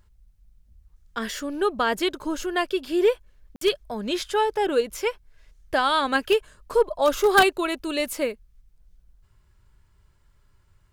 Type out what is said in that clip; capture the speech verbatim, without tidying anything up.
আসন্ন বাজেট ঘোষণাকে ঘিরে যে অনিশ্চয়তা রয়েছে তা আমাকে খুব অসহায় করে তুলেছে।